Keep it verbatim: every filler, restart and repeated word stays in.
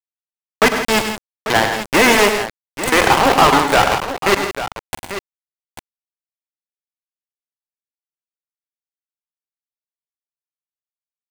baki lafiyayye sai a hau a ruga